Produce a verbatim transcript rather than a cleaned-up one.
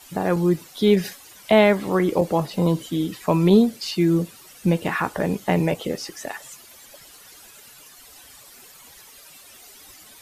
that I would give every opportunity for me to make it happen and make it a success.